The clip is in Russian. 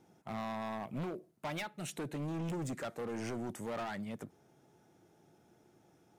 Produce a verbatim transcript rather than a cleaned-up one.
А, ну, понятно, что это не люди, которые живут в Иране. Это